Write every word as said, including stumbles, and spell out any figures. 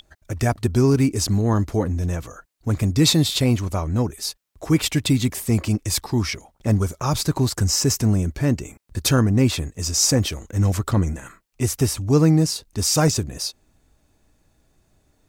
Adaptability is more important than ever. When conditions change without notice, quick strategic thinking is crucial. And with obstacles consistently impending, determination is essential in overcoming them. It's this willingness, decisiveness,